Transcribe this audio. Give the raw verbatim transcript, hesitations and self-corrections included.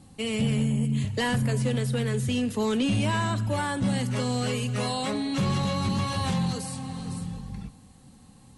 Las canciones suenan sinfonías cuando estoy con vos.